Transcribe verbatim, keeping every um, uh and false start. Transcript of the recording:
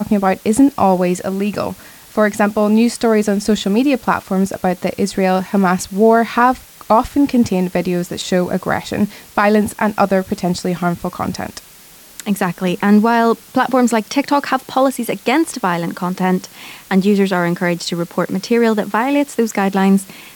talking about isn't always illegal. For example, news stories on social media platforms about the Israel-Hamas war have often contained videos that show aggression, violence, and other potentially harmful content. Exactly. And while platforms like TikTok have policies against violent content and users are encouraged to report material that violates those guidelines,